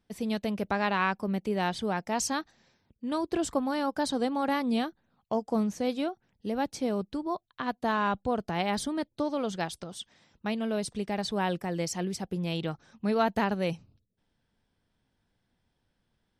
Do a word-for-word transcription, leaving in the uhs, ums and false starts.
O veciño ten que pagar a acometida á súa casa. Noutros, como é o caso de Moraña, o Concello levache o tubo ata a porta e asume todos os gastos. Vai nolo explicar a súa alcaldesa, Luisa Piñeiro. Moi boa tarde.